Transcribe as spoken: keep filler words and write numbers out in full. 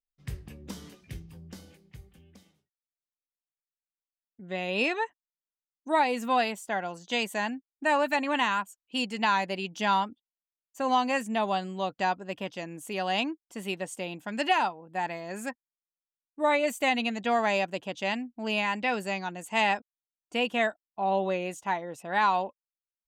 Babe? Roy's voice startles Jason, though if anyone asked, he'd deny that he jumped, so long as no one looked up at the kitchen ceiling to see the stain from the dough, that is. Roy is standing in the doorway of the kitchen, Leanne dozing on his hip. Daycare always tires her out.